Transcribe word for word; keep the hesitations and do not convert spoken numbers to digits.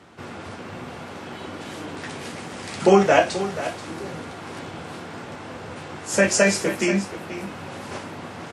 Hold that. Hold that. Set size fifteen.